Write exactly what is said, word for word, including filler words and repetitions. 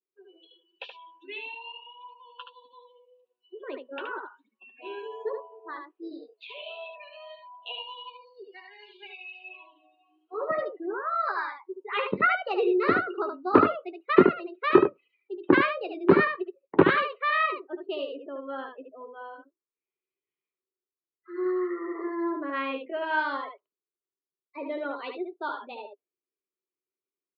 Oh my god, so classy. Oh my god, I can't get enough of her voice. I can't, I can't, I can't get enough. I can't. Okay, it's over, it's over. Oh my god. I don't know, I just thought that